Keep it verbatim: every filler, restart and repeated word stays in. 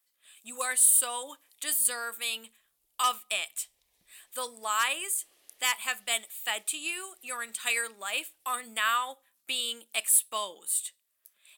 You are so deserving of it. The lies that have been fed to you your entire life are now being exposed.